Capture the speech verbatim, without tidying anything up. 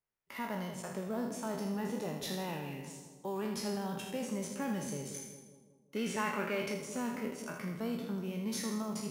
cabinets at the roadside in residential areas, or into large business premises. These aggregated circuits are conveyed from the initial multi